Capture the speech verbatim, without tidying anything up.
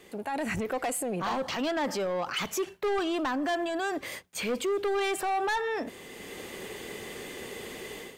좀 따라다닐 것 같습니다. 아, 당연하죠. 아직도 이 망각류는 제주도에서만